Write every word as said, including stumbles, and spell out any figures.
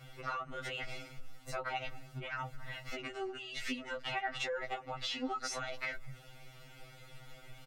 Not moving. It's okay. Now, think of the lead female character and what she looks like.